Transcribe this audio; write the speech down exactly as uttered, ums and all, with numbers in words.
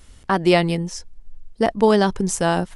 Add the onions. Let boil up and serve.